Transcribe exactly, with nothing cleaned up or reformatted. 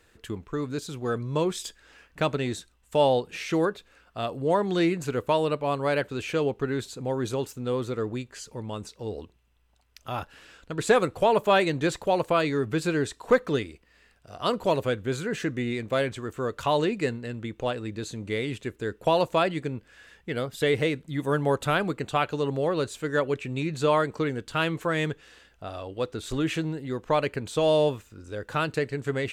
to improve. This is where most companies fall short. Uh, warm leads that are followed up on right after the show will produce more results than those that are weeks or months old. Uh, number seven, qualify and disqualify your visitors quickly. Uh, unqualified visitors should be invited to refer a colleague and, and be politely disengaged. If they're qualified, you can, you know, say, hey, you've earned more time. We can talk a little more. Let's figure out what your needs are, including the time frame, uh, what the solution your product can solve, their contact information.